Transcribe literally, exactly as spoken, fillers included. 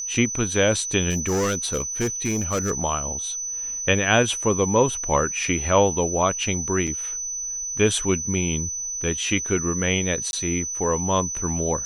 She possessed an endurance of fifteen hundred miles, and as for the most part she held a watching brief, this would mean that she could remain at sea for a month or more.